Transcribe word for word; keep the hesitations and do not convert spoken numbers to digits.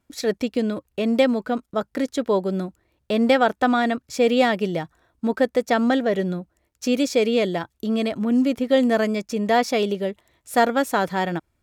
ശ്രദ്ധിക്കുന്നു എന്റെ മുഖം വക്രിച്ചുപോകുന്നു എന്റെ വർത്തമാനം ശരിയാകില്ല മുഖത്ത് ചമ്മൽ വരുന്നു ചിരി ശരിയല്ല ഇങ്ങനെ മുൻവിധികൾ നിറഞ്ഞ ചിന്താശൈലികൾ സർവസാധാരണം